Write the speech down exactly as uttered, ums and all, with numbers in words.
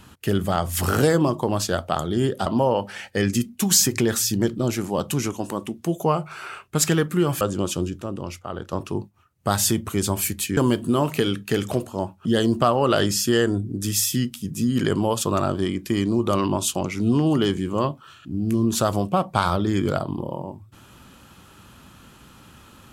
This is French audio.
qu'elle va vraiment commencer à parler à mort. Elle dit tout s'éclaircit. Maintenant, je vois tout, je comprends tout. Pourquoi? Parce qu'elle est plus en fait la dimension du temps dont je parlais tantôt. Passé, présent, futur. Maintenant qu'elle, qu'elle comprend. Il y a une parole haïtienne d'ici qui dit les morts sont dans la vérité et nous dans le mensonge. Nous, les vivants, nous ne savons pas parler de la mort.